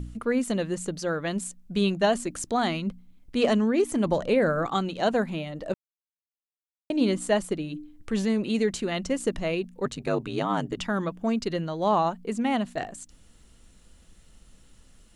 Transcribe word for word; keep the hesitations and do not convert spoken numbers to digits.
reason of this observance being thus explained, the unreasonable error, on the other hand, of any necessity presume either to anticipate or to go beyond the term appointed in the law is manifest.